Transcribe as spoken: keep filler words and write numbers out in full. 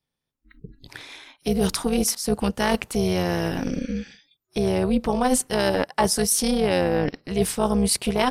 et de retrouver ce contact et euh, et euh, oui pour moi euh, associer euh, l'effort musculaire